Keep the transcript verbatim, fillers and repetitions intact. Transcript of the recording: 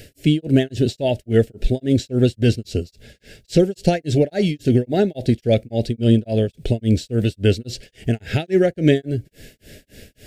field management software for plumbing service businesses. ServiceTitan is what I use to grow my multi-truck, multi-million dollar plumbing service business, and I highly recommend